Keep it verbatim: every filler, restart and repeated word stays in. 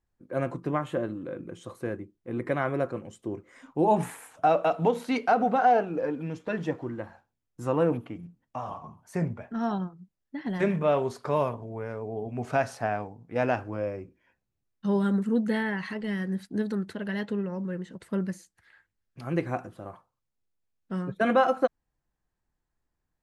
انا كنت بعشق ال- ال- الشخصيه دي، اللي كان عاملها كان اسطوري. اوف، أ- أ- بصي ابو بقى ال- النوستالجيا كلها، ذا لايون كينج. اه سيمبا. اه، لا لا لا. سيمبا وسكار و- ومفاسا و... يا لهوي. هو المفروض ده حاجة نف- نفضل نتفرج عليها طول العمر، مش أطفال بس. عندك حق بصراحه. اه. بس انا بقى اكتر